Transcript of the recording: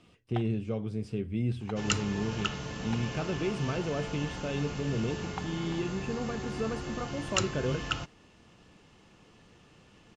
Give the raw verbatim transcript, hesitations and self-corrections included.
ter jogos em serviço, jogos em nuvem. E cada vez mais eu acho que a gente tá indo para um momento que a gente não vai precisar mais comprar console, cara. Eu